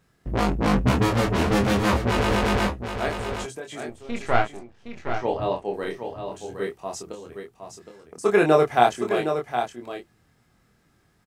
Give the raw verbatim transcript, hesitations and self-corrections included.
Right? So that's just that's using key tracking, key track, control L F O rate, control L F O rate, great possibility, great possibility. Let's look at another patch. We might, another patch we might.